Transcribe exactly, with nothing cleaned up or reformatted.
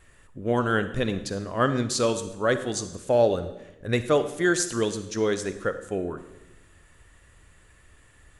Warner and Pennington armed themselves with rifles of the fallen, and they felt fierce thrills of joy as they crept forward.